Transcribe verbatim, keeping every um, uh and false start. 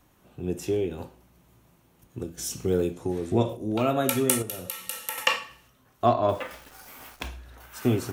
The material looks really cool as well. What, what am I doing with the... Uh-oh. It's gonna be some